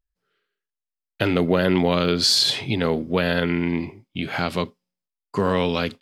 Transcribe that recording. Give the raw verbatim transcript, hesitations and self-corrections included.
And the when was, you know, when you have a girl like